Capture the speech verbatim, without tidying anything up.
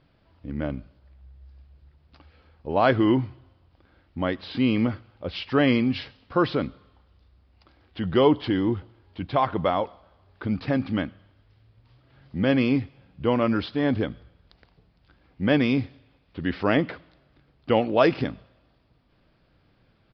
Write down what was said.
Amen. Elihu might seem a strange person to go to to talk about contentment. Many don't understand him. Many, to be frank, don't like him.